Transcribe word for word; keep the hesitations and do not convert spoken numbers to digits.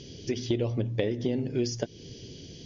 sich jedoch mit Belgien, Österreich